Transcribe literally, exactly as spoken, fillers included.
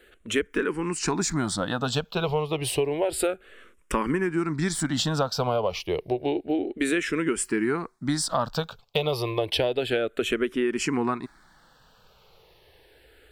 Cep telefonunuz çalışmıyorsa ya da cep telefonunuzda bir sorun varsa tahmin ediyorum bir sürü işiniz aksamaya başlıyor. Bu, bu, bu bize şunu gösteriyor. Biz artık en azından çağdaş hayatta şebekeye erişim olan